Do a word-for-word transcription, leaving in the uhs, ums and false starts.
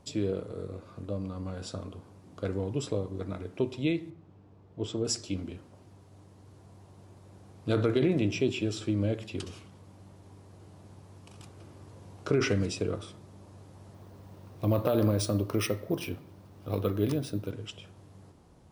Ție, doamna Maia Sandu, care v-au dus la guvernare, tot ei o să vă schimbe. Iar Drăgălin din ce ce e să fie mai activ. Crâșa e mai serioasă. La Matale Maia Sandu crâșa curge, al Drăgălin se întărește.